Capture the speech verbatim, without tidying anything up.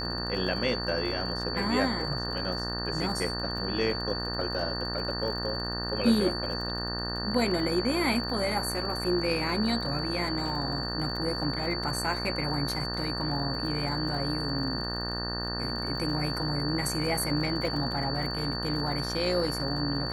en la meta, digamos, en el ah, viaje? Más o menos decís no. que estás muy lejos, te falta, te falta poco. ¿Cómo lo llevas con eso? Bueno, la idea es poder hacerlo a fin de año. Todavía no, no pude comprar el pasaje, pero bueno, ya estoy como ideando ahí un... Tengo ahí como unas ideas en mente como para ver qué, qué lugares llego y según lo